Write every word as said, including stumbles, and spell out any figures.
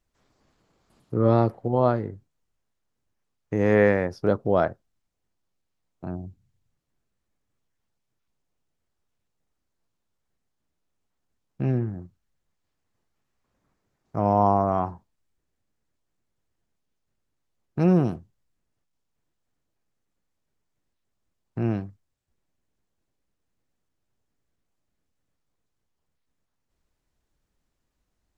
うわー、怖い。ええ、それは怖い。うん。うん。ああ、うん。うん。